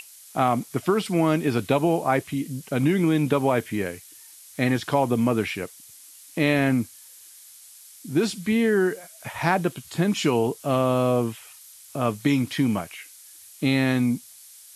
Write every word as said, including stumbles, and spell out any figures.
Um, the first one is a double I P, a New England double I P A, and it's called the Mothership. And this beer had the potential of of being too much. And